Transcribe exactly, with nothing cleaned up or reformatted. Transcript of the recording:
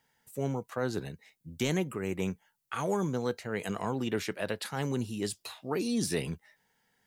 former president denigrating our military and our leadership at a time when he is praising